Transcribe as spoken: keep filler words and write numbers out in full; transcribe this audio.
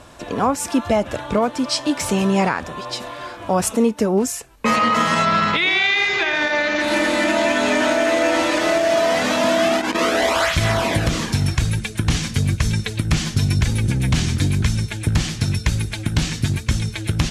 Trinovski, Petar Protić i Ksenija Radović. Ostanite uz...